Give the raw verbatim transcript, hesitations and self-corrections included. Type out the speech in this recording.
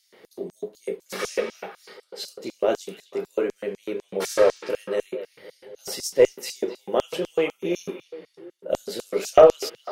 obuke prošeta sa tim mlađim kategorijama i mi imamo kao treneri asistencije, pomažemo im i završava se